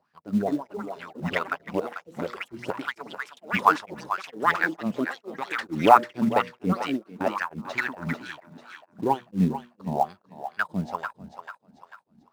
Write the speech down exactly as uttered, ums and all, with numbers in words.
ยอดขึ้นเป็นคุณจิตอาจารย์ชื่อดังที่รอบหนึ่งของนครสวรรค์